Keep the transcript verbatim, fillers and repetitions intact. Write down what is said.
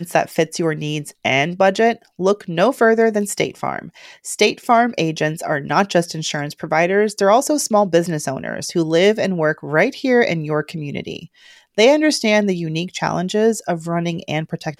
that fits your needs and budget, look no further than State Farm. State Farm agents are not just insurance providers, they're also small business owners who live and work right here in your community. They understand the unique challenges of running and protecting